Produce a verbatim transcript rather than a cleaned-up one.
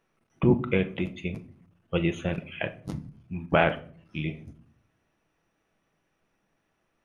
Took a teaching position at Berkeley.